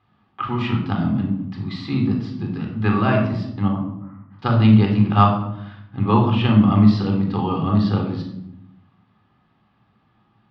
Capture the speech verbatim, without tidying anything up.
crucial time, and we see that the, the, the light is, you know, starting getting up, and Baruch Hashem, Am Yisrael Mitorah, Am Yisrael is